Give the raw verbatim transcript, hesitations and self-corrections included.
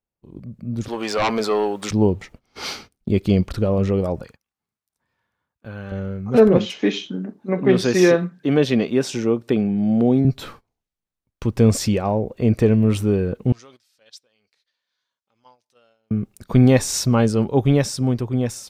dos lobisomens ou dos lobos. E aqui em Portugal é um jogo de aldeia. Uh, mas, ah, mas fixe, não conhecia. Não se, imagina, esse jogo tem muito potencial em termos de um jogo de festa em que a malta conhece-se mais ou, ou conhece-se muito ou conhece